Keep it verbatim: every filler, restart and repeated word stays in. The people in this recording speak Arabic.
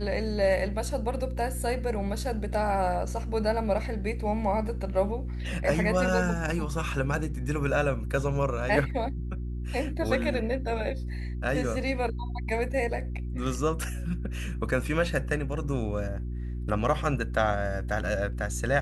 ال- المشهد برضو بتاع السايبر، والمشهد بتاع صاحبه ده لما راح البيت وامه قعدت تضربه. الحاجات ايوه، دي برضو. ايوه صح، لما قعدت تديله بالقلم كذا مره، ايوه. ايوه. انت فاكر وال... ان انت واقف في ايوه الزريبه اللي امك جابتها لك. بالظبط. وكان في مشهد تاني برضو، آه، لما راحوا عند بتاع بتاع بتاع السلاح.